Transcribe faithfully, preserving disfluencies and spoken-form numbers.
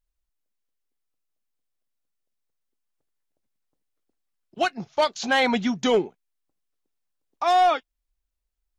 What in fuck's name are you doing? Oh!